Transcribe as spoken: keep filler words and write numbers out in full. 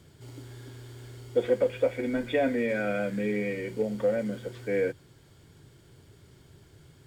Ça serait pas tout à fait le maintien, mais, euh, mais bon, quand même, ça serait...